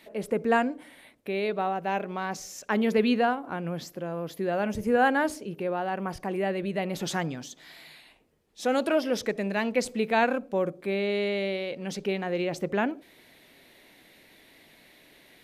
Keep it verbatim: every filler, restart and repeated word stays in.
Este plan que va a dar más años de vida a nuestros ciudadanos y ciudadanas y que va a dar más calidad de vida en esos años. Son otros los que tendrán que explicar por qué no se quieren adherir a este plan.